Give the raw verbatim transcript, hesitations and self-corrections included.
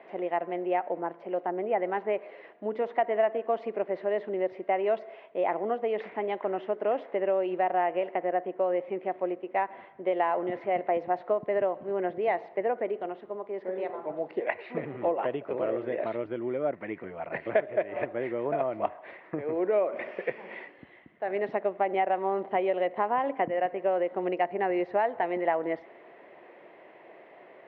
Txeli Garmendia o Marcelo Otamendi, además de muchos catedráticos y profesores universitarios. Eh, algunos de ellos están ya con nosotros. Pedro Ibarra-Gel, catedrático de Ciencia Política de la Universidad del País Vasco. Pedro, muy buenos días. Pedro Perico, no sé cómo quieres que te llamamos. Como quieras. Hola. Perico, para los, de, para los del Boulevard, Perico Ibarra, claro que sí. Perico, uno no. Seguro. También nos acompaña Ramón Zayol Guezabal, catedrático de Comunicación Audiovisual, también de la Universidad.